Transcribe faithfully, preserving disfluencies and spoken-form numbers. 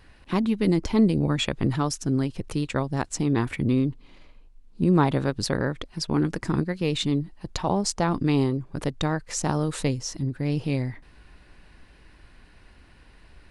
Had you been attending worship in Helstonleigh Cathedral that same afternoon, you might have observed, as one of the congregation, a tall, stout man with a dark, sallow face and gray hair.